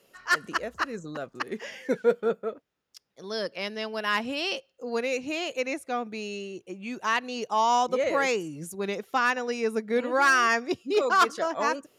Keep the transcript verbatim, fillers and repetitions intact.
The effort is lovely. Look, and then when I hit, when it hit, and it's gonna be you. I need all the yes. praise when it finally is a good mm-hmm. rhyme. You gonna get your own